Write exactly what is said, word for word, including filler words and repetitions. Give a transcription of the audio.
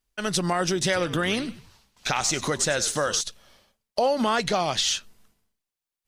To Marjorie Taylor Greene. Ocasio-Cortez first. Oh my gosh.